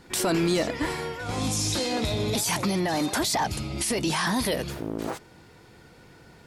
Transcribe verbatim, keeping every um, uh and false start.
von mir. Ich habe einen neuen Push-Up für die Haare.